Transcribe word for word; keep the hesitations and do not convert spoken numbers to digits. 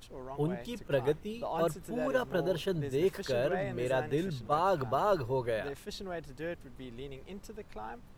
उनकी प्रगति और पूरा प्रदर्शन देखकर मेरा दिल बाग बाग हो गया।